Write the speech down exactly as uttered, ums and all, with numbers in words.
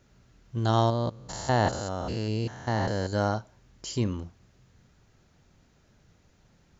Now he has a team.